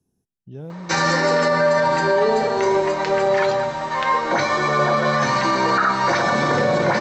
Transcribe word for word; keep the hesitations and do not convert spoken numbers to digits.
Yani